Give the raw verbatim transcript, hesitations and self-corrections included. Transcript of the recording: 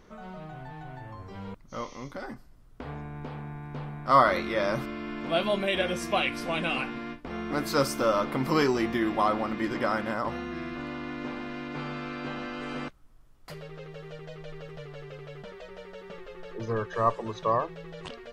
Oh, okay. Alright, yeah. Level made out of spikes, why not? Let's just uh, completely do why I want to be the guy now. Is there a trap on the star?